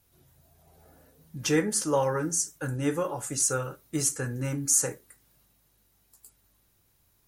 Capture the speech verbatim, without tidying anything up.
James Lawrence, a naval officer, is the namesake.